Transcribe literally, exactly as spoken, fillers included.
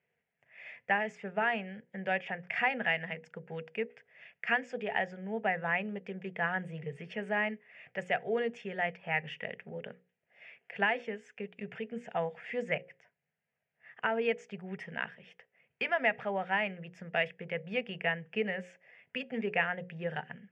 Da es für Wein in Deutschland kein Reinheitsgebot gibt, kannst du dir also nur bei Wein mit dem Vegan-Siegel sicher sein, dass er ohne Tierleid hergestellt wurde. Gleiches gilt übrigens auch für Sekt. Aber jetzt die gute Nachricht. Immer mehr Brauereien, wie zum Beispiel der Biergigant Guinness, bieten vegane Biere an.